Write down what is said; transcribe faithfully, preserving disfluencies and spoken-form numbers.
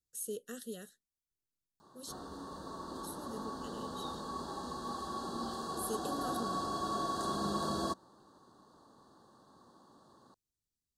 C'est arrière. Oui, trop de décalage. C'est énorme.